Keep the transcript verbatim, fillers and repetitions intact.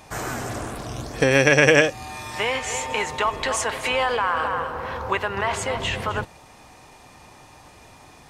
This is Doctor Sophia Lamb with a message for the